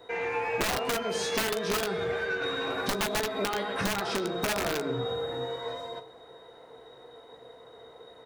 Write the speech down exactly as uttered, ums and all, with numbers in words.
Welcome, stranger, to the late night crash and burn.